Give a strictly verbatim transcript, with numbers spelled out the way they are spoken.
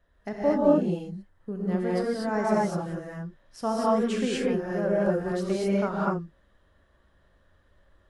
Eponine, who never took her eyes off of them, saw them retreat from the road by which they had come.